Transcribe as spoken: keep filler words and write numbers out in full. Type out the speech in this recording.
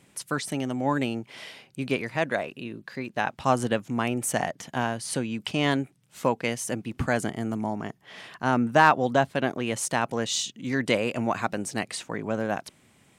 It's first thing in the morning, you get your head right. You create that positive mindset uh, so you can focus and be present in the moment. Um, that will definitely establish your day and what happens next for you, whether that's